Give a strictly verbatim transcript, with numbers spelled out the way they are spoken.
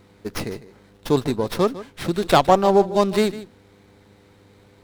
চলতি বছর শুধু চাঁপানবাবগঞ্জেই